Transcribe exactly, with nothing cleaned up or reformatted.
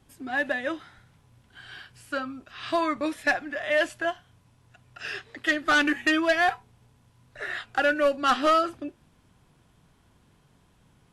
It's my bail. Some horrible's happened to Esther. I can't find her anywhere. I don't know if my husband